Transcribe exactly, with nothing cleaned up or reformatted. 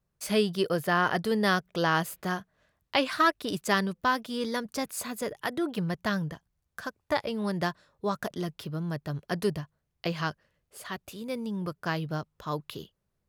ꯏꯁꯩꯒꯤ ꯑꯣꯖꯥ ꯑꯗꯨꯅ ꯀ꯭ꯂꯥꯁꯇ ꯑꯩꯍꯥꯛꯀꯤ ꯏꯆꯥꯅꯨꯄꯥꯒꯤ ꯂꯝꯆꯠ ꯁꯥꯖꯠ ꯑꯗꯨꯒꯤ ꯃꯇꯥꯡꯗ ꯈꯛꯇ ꯑꯩꯉꯣꯟꯗ ꯋꯥꯀꯠꯂꯛꯈꯤꯕ ꯃꯇꯝ ꯑꯗꯨꯗ ꯑꯩꯍꯥꯛ ꯁꯥꯊꯤꯅ ꯅꯤꯡꯕ ꯀꯥꯏꯕ ꯐꯥꯎꯈꯤ ꯫